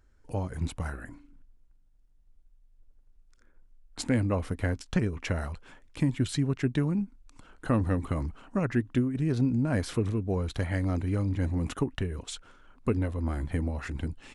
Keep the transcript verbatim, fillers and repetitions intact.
awe-inspiring. Stand off a cat's tail, child. Can't you see what you're doing? Come, come, come. Roderick Dhu, it isn't nice for little boys to hang on to young gentlemen's coattails. But never mind him, Washington.